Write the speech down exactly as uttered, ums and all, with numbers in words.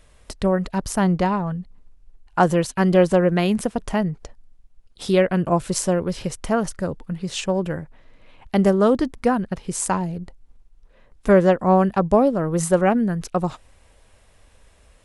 turned upside down, others under the remains of a tent. Here an officer with his telescope on his shoulder and a loaded gun at his side. Further on, a boiler with the remnants of a